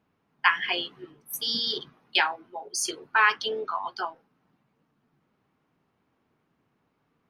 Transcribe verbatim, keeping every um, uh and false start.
但係唔知有無小巴經嗰度